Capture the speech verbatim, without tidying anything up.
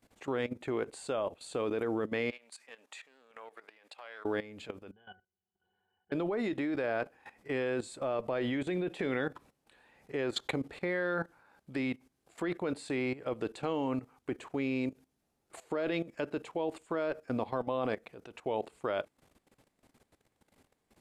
string to itself so that it remains in tune over the entire range of the neck. And the way you do that is uh, by using the tuner, is compare the frequency of the tone between fretting at the twelfth fret and the harmonic at the twelfth fret.